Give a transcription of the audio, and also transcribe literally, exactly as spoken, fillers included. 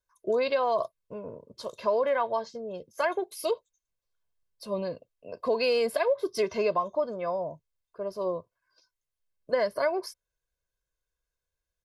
오히려 음, 저, 겨울이라고 하시니 쌀국수? 저는 거기 쌀국수집 되게 많거든요. 그래서 네, 쌀국수